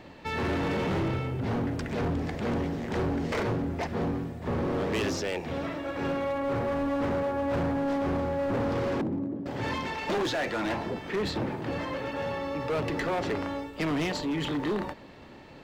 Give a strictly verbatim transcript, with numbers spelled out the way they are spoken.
Auf Wiedersehen. Who was that, Gunhead? Pearson. He brought the coffee. Him and Hanson usually do.